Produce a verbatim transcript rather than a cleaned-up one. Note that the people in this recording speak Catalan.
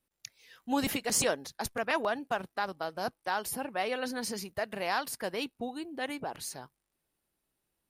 Modificacions: es preveuen per tal d'adaptar el servei a les necessitats reals que d'ell puguin derivar-se.